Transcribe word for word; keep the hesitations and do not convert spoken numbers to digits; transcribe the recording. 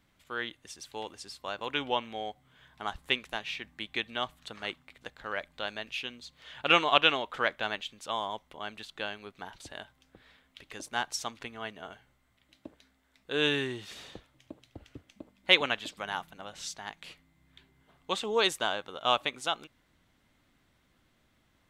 three, this is four, this is five. I'll do one more, and I think that should be good enough to make the correct dimensions. I don't know, I don't know what correct dimensions are, but I'm just going with maths here, because that's something I know. Ugh. Hate when I just run out of another stack. Also, what is that over there? Oh, I think is that.